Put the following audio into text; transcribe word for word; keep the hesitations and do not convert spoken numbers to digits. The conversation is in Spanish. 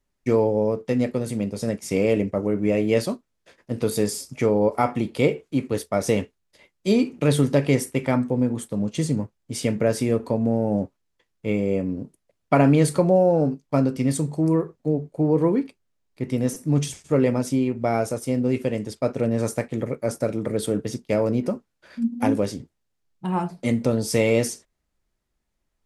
yo tenía conocimientos en Excel, en Power B I y eso. Entonces yo apliqué y pues pasé. Y resulta que este campo me gustó muchísimo y siempre ha sido como, em, para mí es como cuando tienes un cubo, cu- cubo Rubik, que tienes muchos problemas y vas haciendo diferentes patrones hasta que lo, re- hasta lo resuelves y queda bonito, Ujú. algo así. Ajá. Entonces,